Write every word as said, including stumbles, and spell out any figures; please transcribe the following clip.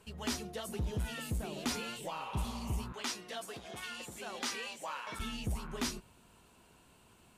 When you W E B. Wow. Easy when you W E B. Wow. Easy when you